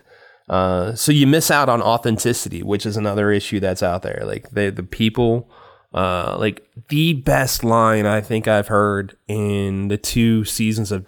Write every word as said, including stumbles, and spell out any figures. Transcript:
Uh, so you miss out on authenticity, which is another issue that's out there. Like they, the people, uh, like the best line I think I've heard in the two seasons of